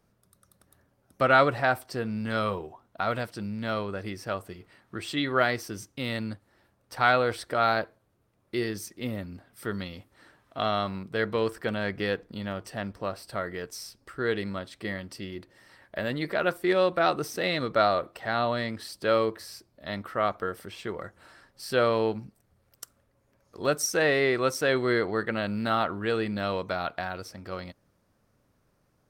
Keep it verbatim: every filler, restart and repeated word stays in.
But I would have to know. I would have to know that he's healthy. Rashee Rice is in. Tyler Scott is in for me. Um, they're both going to get, you know, ten plus targets, pretty much guaranteed. And then you got to feel about the same about Cowing, Stokes, and Cropper for sure. So let's say let's say we're we're going to not really know about Addison going in.